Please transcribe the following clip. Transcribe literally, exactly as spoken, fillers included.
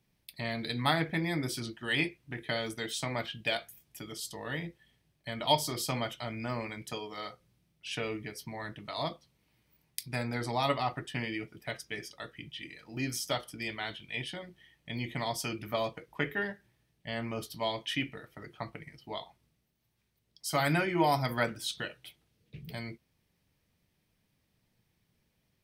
And in my opinion, this is great because there's so much depth to the story and also so much unknown until the show gets more developed. Then there's a lot of opportunity with the text-based R P G. It leaves stuff to the imagination, and you can also develop it quicker and, most of all, cheaper for the company as well. So I know you all have read the script, and